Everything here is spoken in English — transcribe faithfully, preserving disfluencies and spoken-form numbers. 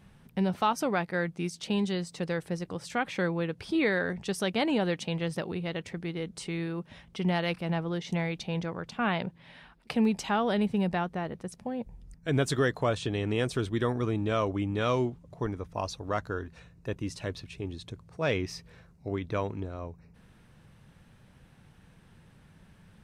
In the fossil record, these changes to their physical structure would appear just like any other changes that we had attributed to genetic and evolutionary change over time. Can we tell anything about that at this point? And that's a great question, and the answer is we don't really know. We know, according to the fossil record, that these types of changes took place. What we don't know